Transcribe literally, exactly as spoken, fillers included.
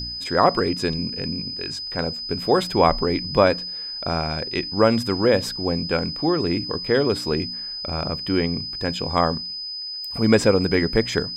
industry operates and, and has kind of been forced to operate, but uh, it runs the risk when done poorly or carelessly uh, of doing potential harm. We miss out on the bigger picture.